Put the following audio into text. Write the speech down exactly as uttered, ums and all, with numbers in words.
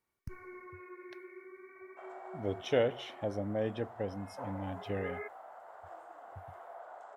The church has a major presence in Nigeria.